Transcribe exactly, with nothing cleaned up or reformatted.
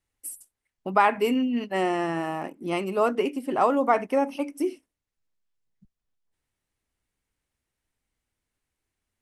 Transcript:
وبعدين آه يعني اللي هو اتضايقتي في الاول وبعد كده ضحكتي.